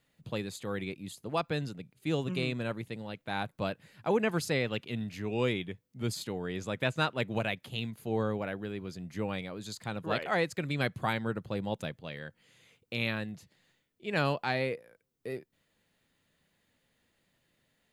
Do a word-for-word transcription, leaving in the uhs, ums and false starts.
play the story to get used to the weapons and the feel of the mm-hmm. game and everything like that. But I would never say I like enjoyed the stories. Like that's not like what I came for, what I really was enjoying. I was just kind of right. like, all right, it's going to be my primer to play multiplayer. And, you know, I... It,